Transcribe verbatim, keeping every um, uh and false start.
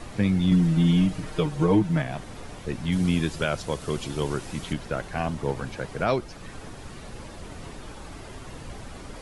everything you need, the roadmap that you need as basketball coaches over at teach hoops dot com. Go over and check it out.